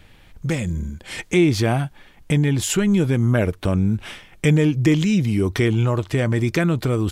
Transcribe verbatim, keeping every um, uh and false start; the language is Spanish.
Ven, ella, en el sueño de Merton, en el delirio que el norteamericano traducía